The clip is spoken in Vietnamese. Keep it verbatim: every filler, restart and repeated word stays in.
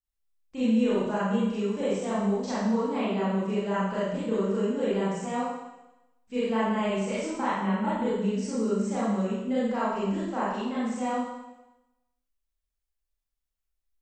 Tìm hiểu và nghiên cứu về ét e o mũ trắng mỗi ngày là một việc làm cần thiết đối với người làm ét e o. Việc làm này sẽ giúp bạn nắm bắt được những xu hướng ét e o mới, nâng cao kiến thức và kỹ năng ét e o.